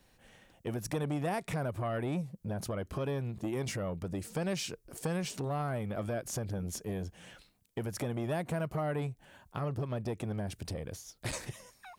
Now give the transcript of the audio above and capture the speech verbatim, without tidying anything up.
If it's going to be that kind of party, and that's what I put in the intro, but the finish finished line of that sentence is, if it's going to be that kind of party, I'm going to put my dick in the mashed potatoes.